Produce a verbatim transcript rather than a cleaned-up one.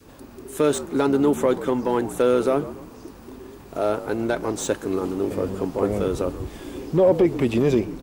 First London North Road Combine Thurso, uh, and that one's second London North Road Combine Thurso. Not a big pigeon, is he?